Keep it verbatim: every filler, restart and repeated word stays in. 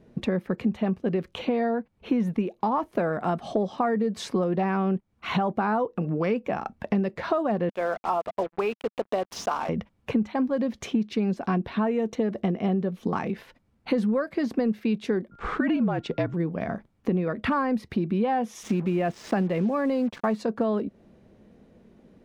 Center for Contemplative Care. He's the author of Wholehearted, Slow Down, Help Out, and Wake Up, and the co-editor of Awake at the Bedside, Contemplative Teachings on Palliative and End of Life. His work has been featured pretty much everywhere. The New York Times, P B S, C B S Sunday Morning, Tricycle.